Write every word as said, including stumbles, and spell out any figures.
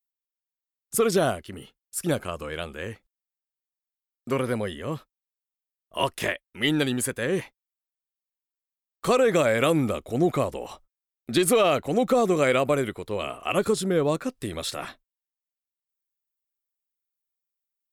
それじゃあ君、好きなカードを選んで。どれでもいいよ。オッケー、みんなに見せて。彼が選んだこのカード。実はこのカードが選ばれることはあらかじめ分かっていました。